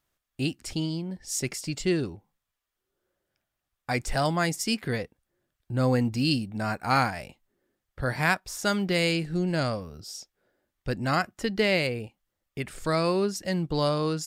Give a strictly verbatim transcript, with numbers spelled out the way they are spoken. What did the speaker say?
eighteen sixty-two. I tell my secret, no indeed not I, perhaps some day, who knows, but not today, it froze and blows